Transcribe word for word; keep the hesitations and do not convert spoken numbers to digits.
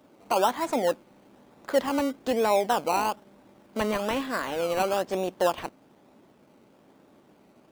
แต่ว่าถ้าสมมติคือถ้ามันกินเราแบบว่ามันยังไม่หายอะไรอย่างเงี้ยแล้วเราจะมีตัวถัด